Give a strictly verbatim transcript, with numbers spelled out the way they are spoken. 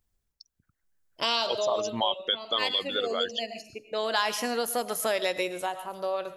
Aa, O tarz doğru doğru. muhabbetten Tonguç'ta bir olabilir olur belki. demiştik. Doğru. Ayşenur Osa da söylediydi zaten, doğru.